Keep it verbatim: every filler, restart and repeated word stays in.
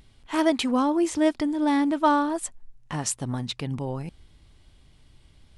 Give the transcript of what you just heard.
"Haven't you always lived in the Land of Oz?" asked the Munchkin boy.